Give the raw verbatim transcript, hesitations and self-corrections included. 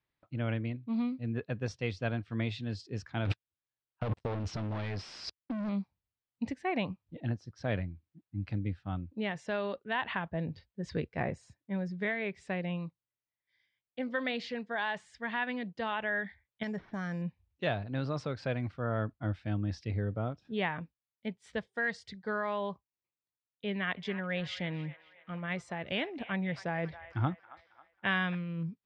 You know what I mean? Mm-hmm. In the, at this stage, that information is, is kind of helpful in some ways. Mm-hmm. It's exciting. Yeah, and it's exciting and can be fun. Yeah. So that happened this week, guys. It was very exciting information for us. We're having a daughter and a son. Yeah. And it was also exciting for our, our families to hear about. Yeah. It's the first girl in that generation on my side and on your side. Uh-huh. Um,